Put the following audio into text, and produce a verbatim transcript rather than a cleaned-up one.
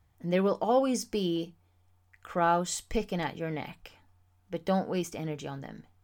And there will always be crows picking at your neck, but don't waste energy on them.